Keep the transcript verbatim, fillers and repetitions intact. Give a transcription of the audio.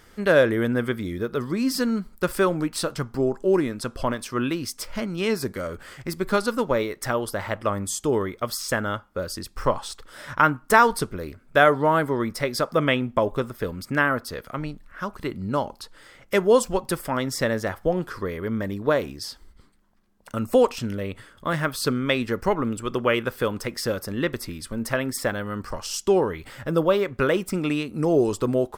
earlier in the review that the reason the film reached such a broad audience upon its release ten years ago is because of the way it tells the headline story of Senna versus Prost. Undoubtedly, their rivalry takes up the main bulk of the film's narrative. I mean, how could it not? It was what defined Senna's F one career in many ways. Unfortunately, I have some major problems with the way the film takes certain liberties when telling Senna and Prost's story, and the way it blatantly ignores the more